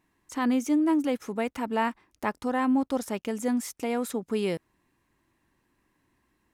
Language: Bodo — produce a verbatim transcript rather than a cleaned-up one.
सानैजों नांज्लायफुबाय थाब्ला डाक्टरा मटर साइकेलजों सिथ्लायाव सौफैयो.